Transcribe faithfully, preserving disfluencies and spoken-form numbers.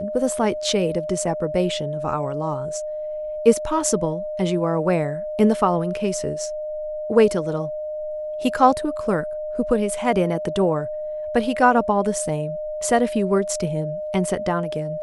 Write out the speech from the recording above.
with a slight shade of disapprobation of our laws, is possible, as you are aware, in the following cases. Wait a little. He called to a clerk who put his head in at the door, but he got up all the same, said a few words to him, and sat down again.